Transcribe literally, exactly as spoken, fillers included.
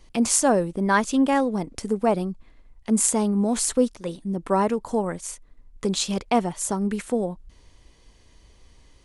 And so the nightingale went to the wedding and sang more sweetly in the bridal chorus than she had ever sung before.